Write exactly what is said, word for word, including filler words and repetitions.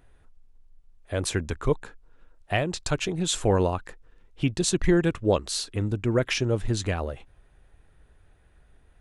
answered the cook, and, touching his forelock, he disappeared at once in the direction of his galley.